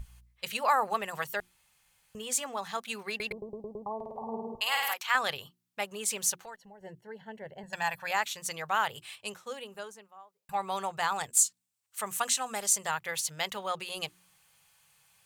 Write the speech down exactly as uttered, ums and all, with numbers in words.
If you are a woman over thirty, magnesium will help you read and vitality. Magnesium supports more than three hundred enzymatic reactions in your body, including those involved in hormonal balance. From functional medicine doctors to mental well-being and